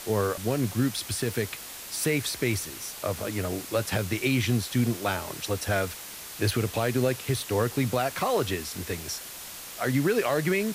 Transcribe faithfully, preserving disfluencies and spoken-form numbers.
or one group specific safe spaces of, you know, let's have the Asian student lounge. Let's have, this would apply to like historically black colleges and things. Are you really arguing